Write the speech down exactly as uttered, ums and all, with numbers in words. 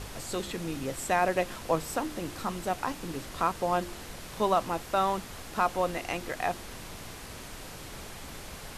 a social media Saturday, or something comes up, I can just pop on, pull up my phone, pop on the Anchor F